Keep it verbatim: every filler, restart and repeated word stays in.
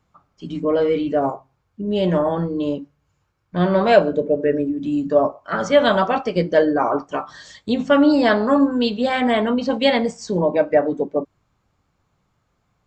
Ti dico la verità, i miei nonni non hanno mai avuto problemi di udito, ah, sia da una parte che dall'altra. In famiglia non mi viene, non mi sovviene nessuno che abbia avuto problemi.